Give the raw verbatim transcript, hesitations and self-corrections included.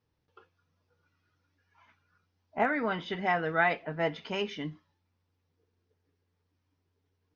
Everyone should have the right of education.